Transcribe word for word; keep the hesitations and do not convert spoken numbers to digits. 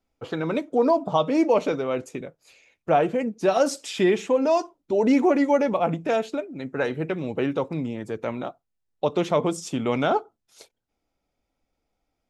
বসে না, মানে কোনোভাবেই বসাতে পারছি না। প্রাইভেট জাস্ট শেষ হলো, তড়ি ঘড়ি করে বাড়িতে আসলাম। প্রাইভেটে মোবাইল তখন নিয়ে যেতাম না, অত সাহস ছিল না।